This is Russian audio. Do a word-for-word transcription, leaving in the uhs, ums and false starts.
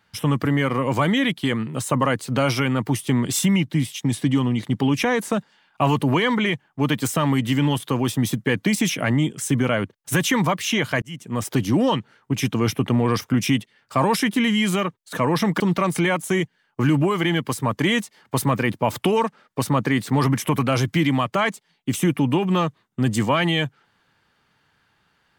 что, например, в Америке собрать даже, допустим, семитысячный стадион у них не получается, а вот Уэмбли, вот эти самые девяносто-восемьдесят пять тысяч, они собирают. Зачем вообще ходить на стадион, учитывая, что ты можешь включить хороший телевизор с хорошим качеством трансляции, в любое время посмотреть, посмотреть повтор, посмотреть, может быть, что-то даже перемотать, и все это удобно на диване.